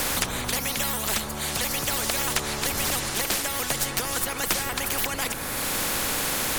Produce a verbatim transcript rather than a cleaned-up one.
Let me know, let me know, yeah. Let me know, let me know, let you go. Summertime, make it when I